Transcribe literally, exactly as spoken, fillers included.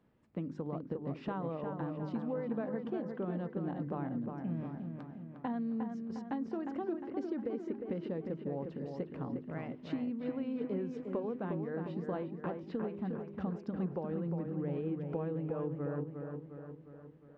thinks a lot that they're shallow, and she's worried about her kids growing up in that environment. Mm. And and so it's kind of, it's your basic fish out of water sitcom. Right. She really is full of anger. She's like actually kind of constantly boiling with rage, boiling over.